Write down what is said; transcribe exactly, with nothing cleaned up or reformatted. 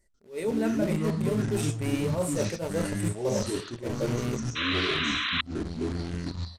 ويوم لما بيحب ينكش بيهزر كده هزار خفيف وخلاص يعني.